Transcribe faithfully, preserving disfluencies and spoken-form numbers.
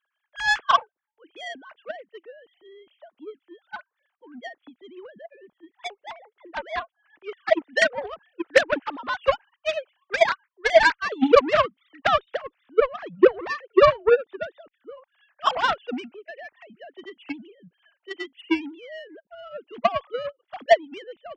我现在拿出来这个是小碟子啊，我们家体制里为了儿子还在，看到没有？因为他一直在问我，一直在问他妈妈说，哎，瑞亚，瑞亚阿姨有没有吃到小磁哦啊？有啦，有，我有吃到小磁哦。然后我要顺便给大家看一下，这是去年，这是去年呃，珠宝盒放在里面的小磁